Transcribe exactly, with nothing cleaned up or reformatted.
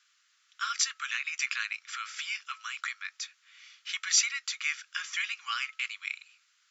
After politely declining for fear of my equipment, he proceeded to give a thrilling ride anyway.